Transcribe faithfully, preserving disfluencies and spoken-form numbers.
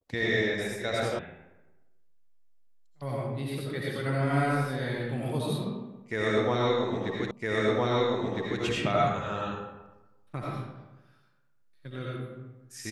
que en este caso, Oh, hizo que fuera más eh, esponjoso. quedó como algo como tipo, quedó como algo como tipo chipá. Ajá. Qué loco. Sí,